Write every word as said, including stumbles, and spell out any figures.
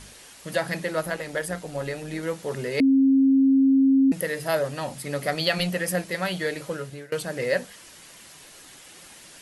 Mucha gente lo hace a la inversa, como lee un libro por leer. Interesado, no, sino que a mí ya me interesa el tema y yo elijo los libros a leer.